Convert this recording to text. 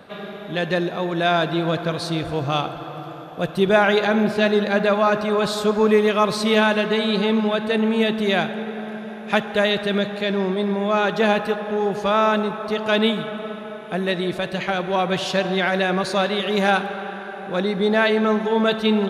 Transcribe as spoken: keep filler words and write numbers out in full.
لدى الأولاد وترسيخها، واتباع أمثل الأدوات والسبل لغرسها لديهم وتنميتها حتى يتمكنوا من مواجهة الطوفان التقني الذي فتح أبواب الشر على مصاريعها، ولبناء منظومة